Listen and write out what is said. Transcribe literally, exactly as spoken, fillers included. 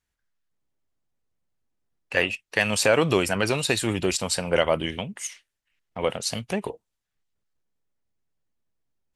Que aí que anunciaram o dois, né? Mas eu não sei se os dois estão sendo gravados juntos. Agora você me pegou.